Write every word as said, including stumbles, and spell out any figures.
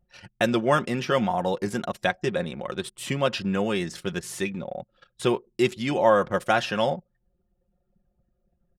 And the warm intro model isn't effective anymore. There's too much noise for the signal. So if you are a professional,